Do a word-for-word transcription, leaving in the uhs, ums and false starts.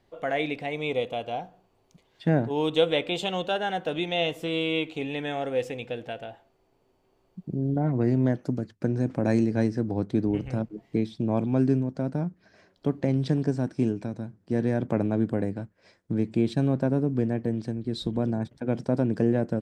पढ़ाई लिखाई में ही रहता था। अच्छा। तो जब वैकेशन होता था ना तभी मैं ऐसे खेलने में और वैसे निकलता था। ना भाई, मैं तो बचपन से पढ़ाई लिखाई से बहुत ही दूर था। वेकेशन नॉर्मल दिन होता था तो टेंशन के साथ खेलता था कि अरे यार पढ़ना भी पड़ेगा। वेकेशन होता था तो बिना टेंशन के सुबह नाश्ता करता था, निकल जाता